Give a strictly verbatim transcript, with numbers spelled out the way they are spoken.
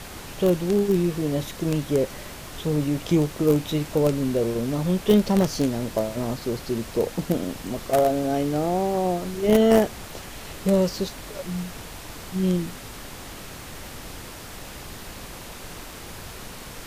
どういうふうな仕組みでそういう記憶が移り変わるんだろうな。本当に魂なのかな、そうすると。わからないなぁ。ねえ。いや、そしたら、うん。